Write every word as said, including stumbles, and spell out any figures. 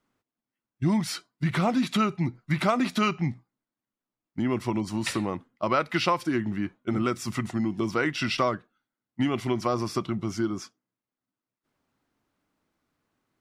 Jungs, wie kann ich töten? Wie kann ich töten? Niemand von uns wusste, Mann. Aber er hat geschafft irgendwie in den letzten fünf Minuten. Das war echt schön stark. Niemand von uns weiß, was da drin passiert ist.